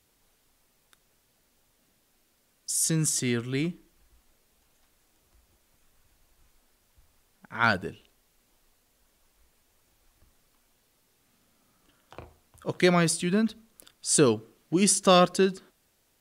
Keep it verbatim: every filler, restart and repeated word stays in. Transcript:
sincerely عادل. Okay, my student, so we started